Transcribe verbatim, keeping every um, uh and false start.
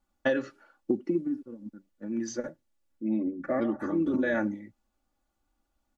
عارف، وبتيجي بإذن ربنا، فاهمني ازاي؟ امم حلو الكلام فالحمد ده لله والله. يعني.